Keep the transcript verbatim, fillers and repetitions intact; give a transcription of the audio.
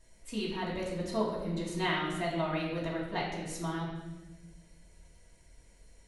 So you've had a bit of a talk with him just now, said Laurie with a reflective smile.